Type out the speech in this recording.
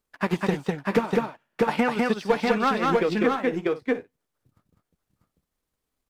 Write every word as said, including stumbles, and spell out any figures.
I get there. I, get there. I got God. God. I handle the situation right. He goes, good. He goes, good.